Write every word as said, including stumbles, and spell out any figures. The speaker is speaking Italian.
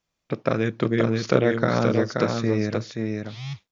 T'ha detto che devo stare a casa stasera. stasera.